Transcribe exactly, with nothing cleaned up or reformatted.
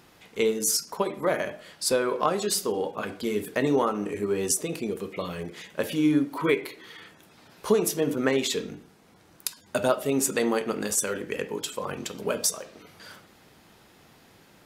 is quite rare, so I just thought I'd give anyone who is thinking of applying a few quick points of information about things that they might not necessarily be able to find on the website.